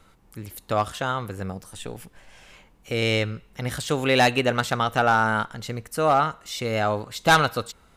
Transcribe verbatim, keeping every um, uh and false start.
לפתוח שם, וזה מאוד חשוב. אני חשוב לי להגיד על מה שאמרת על האנשי מקצוע, ששתי המלצות